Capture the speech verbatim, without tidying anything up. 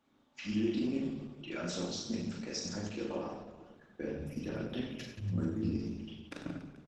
Viele Dinge, die ansonsten in Vergessenheit geraten, werden wiederentdeckt und neu belebt.